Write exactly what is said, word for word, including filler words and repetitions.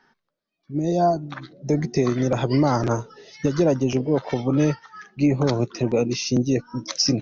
Meya Dr Nyirahabimana yagaragaje ubwoko bune bw'ihohoterwa rishingiye ku gitsina.